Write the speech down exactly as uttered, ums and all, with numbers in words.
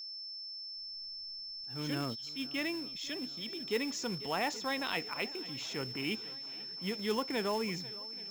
Who shouldn't knows? He be getting, shouldn't he be getting some blasts right now? I, I think he should be. You, you're looking at all these